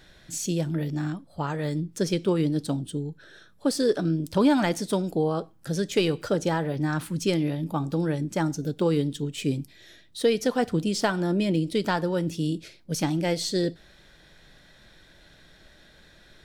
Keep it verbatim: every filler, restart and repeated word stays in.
西洋人啊、华人这些多元的种族，或是嗯，同样来自中国，可是却有客家人啊、福建人、广东人这样子的多元族群。所以这块土地上呢，面临最大的问题，我想应该是